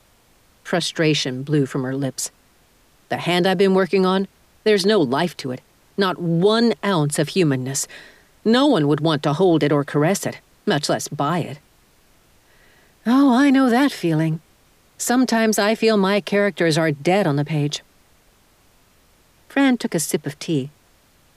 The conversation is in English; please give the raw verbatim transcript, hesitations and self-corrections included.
Frustration blew from her lips. The hand I've been working on, there's no life to it, not one ounce of humanness. No one would want to hold it or caress it, much less buy it. Oh, I know that feeling. Sometimes I feel my characters are dead on the page. Fran took a sip of tea.